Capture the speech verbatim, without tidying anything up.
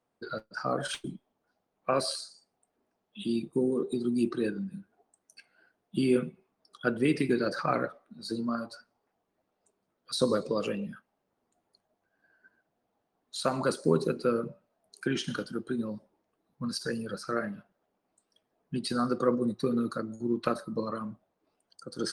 Адхарши, Ас и Гаур и другие преданные. И адвейты, говорит, Адхары занимают особое положение. Сам Господь – это Кришна, который принял в настроении Радхарани. Нитьянанда Прабху никто иной, как Гуру Татха Баларам, который